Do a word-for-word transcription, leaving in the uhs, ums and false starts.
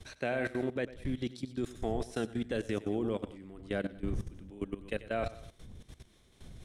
Carthage ont battu l'équipe de France un but à zéro lors du mondial de football au Qatar.